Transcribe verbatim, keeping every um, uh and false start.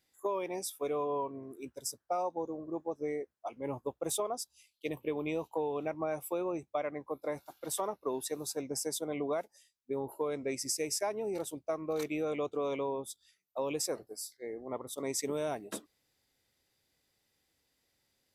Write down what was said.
Jóvenes fueron interceptados por un grupo de al menos dos personas, quienes prevenidos con arma de fuego disparan en contra de estas personas, produciéndose el deceso en el lugar de un joven de dieciséis años y resultando herido el otro de los adolescentes, eh, una persona de diecinueve años.